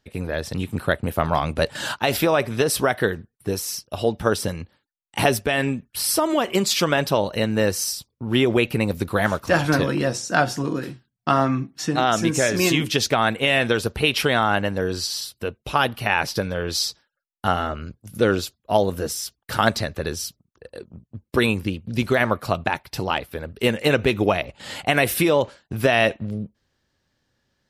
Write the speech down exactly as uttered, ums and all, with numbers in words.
this, and you can correct me if I'm wrong, but I feel like this record, this Hold Person, has been somewhat instrumental in this reawakening of the Grammar Club. Definitely, too. Yes, absolutely. Um, since, um, since because and- you've just gone in, there's a Patreon, and there's the podcast, and there's um, there's all of this content that is bringing the the Grammar Club back to life in a in, in a big way. And I feel that